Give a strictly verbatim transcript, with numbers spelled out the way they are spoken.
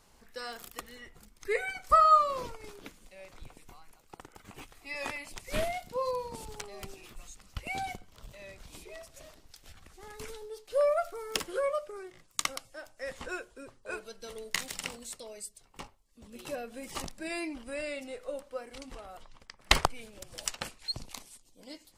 PewDiePie! PewDiePie bakalım. Here's PewDiePie! PewDiePie dostum. PewDiePie. Opettelu kuusitoista. Mikä vittu pingviini opa ruma. Pingumo. Ja nyt